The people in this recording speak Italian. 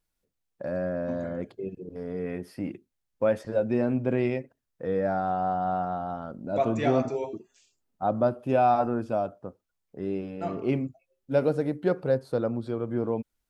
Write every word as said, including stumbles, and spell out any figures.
eh, Ok. che eh, sì, può essere da De André e a, a Togioni, Battiato. a Battiato, esatto. E, No. e la cosa che più apprezzo è la musica proprio romantica